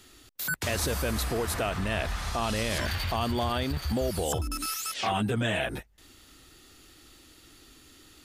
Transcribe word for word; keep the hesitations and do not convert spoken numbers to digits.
S F M Sports dot net. On air, online, mobile, on demand.